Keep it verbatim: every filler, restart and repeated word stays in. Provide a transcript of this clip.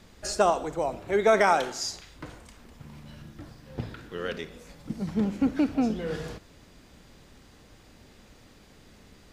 Let's start with one. Here we go, guys. We're ready. That's a miracle.